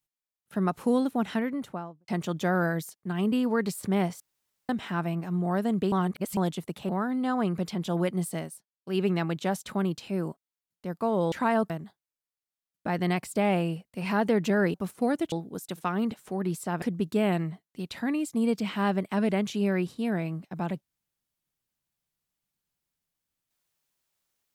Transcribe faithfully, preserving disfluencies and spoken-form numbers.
From a pool of one hundred twelve potential jurors, ninety were dismissed, them having a more than baseline knowledge of the case or knowing potential witnesses, leaving them with just twenty-two. Their goal, trial. By the next day, they had their jury. Before the trial was defined forty-seven could begin, the attorneys needed to have an evidentiary hearing about a